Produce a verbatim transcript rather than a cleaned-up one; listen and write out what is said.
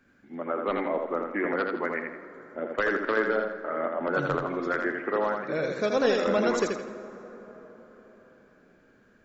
منظم او پلاني عملیات باندې فایل کړی دا عملیات الحمدلله ډېر روان دي. ښاغلی قمندان صاحب